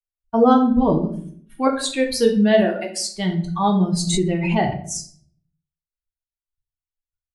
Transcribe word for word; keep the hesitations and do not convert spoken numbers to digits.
Along both, forked strips of meadow extend almost to their heads.